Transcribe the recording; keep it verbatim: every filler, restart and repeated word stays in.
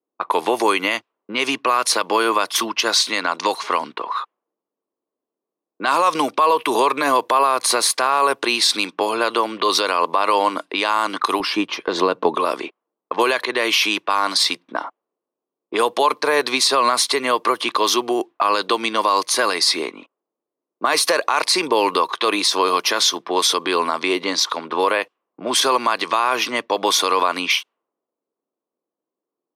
Ako vo vojne nevypláca bojovať súčasne na dvoch frontoch. Na hlavnú palotu Horného paláca stále prísnym pohľadom dozeral barón Ján Krušič z Lepoglavy, voľakedajší pán Sitna. Jeho portrét visel na stene oproti kozubu, ale dominoval celej sieni. Majster Arcimboldo, ktorý svojho času pôsobil na viedenskom dvore, musel mať vážne pobosorovaný štít.